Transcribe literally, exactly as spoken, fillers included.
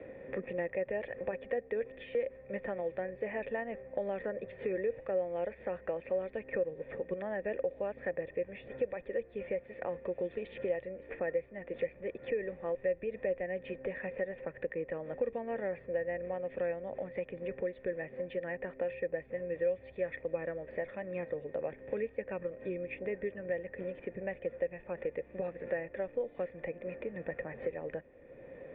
Bugünə qədər Bakıda dörd kişi metanoldan zəhərlənib. Onlardan ikisi ölüb, qalanları sağ qalsalar da kör olub. Bundan əvvəl Oxu-Az xəbər vermişdi ki, Bakıda keyfiyyətsiz alkoqollu içkilərin istifadəsi nəticəsində iki ölüm hal və bir bədənə ciddi xəsarət faktı qeydə alınıb. Qurbanlar arasında Nərimanov rayonu on səkkizinci polis bölməsinin cinayət axtarış şöbəsinin müdiri otuz iki yaşlı Bayramov Sərxan Niyazoğlu da var. Polis dekabrın iyirmi üçündə bir nömrəli klinik tibbi mərkəzdə vəfat edib. Bu haqda da ətraflı Oxu-Azın təqdim etdiyi növbəti materialdır.